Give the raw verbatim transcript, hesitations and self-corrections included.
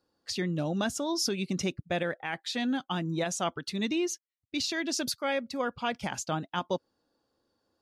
your no muscles so you can take better action on yes opportunities, be sure to subscribe to our podcast on Apple